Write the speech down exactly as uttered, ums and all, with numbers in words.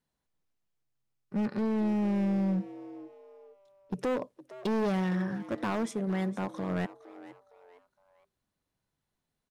Mm-mm. Itu iya, aku tahu sih, lumayan tahu kalau Red.